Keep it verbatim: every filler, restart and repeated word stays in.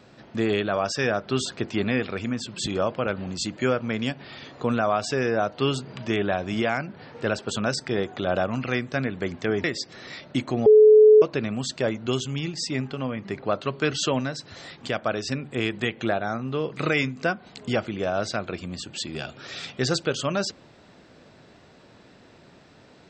de la base de datos que tiene del régimen subsidiado para el municipio de Armenia con la base de datos de la DIAN de las personas que declararon renta en el veinte veintitrés. Y como tenemos que hay dos mil ciento noventa y cuatro personas que aparecen eh, declarando renta y afiliadas al régimen subsidiado. Esas personas